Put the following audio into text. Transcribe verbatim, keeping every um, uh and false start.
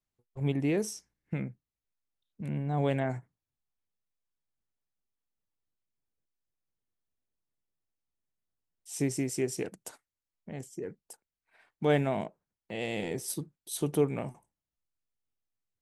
dos mil diez. Hmm, Una buena. Sí, sí, sí, es cierto. Es cierto. Bueno, eh, su, su turno.